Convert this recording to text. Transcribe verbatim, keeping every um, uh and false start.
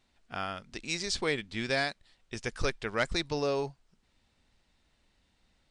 Uh, the easiest way to do that is to click directly below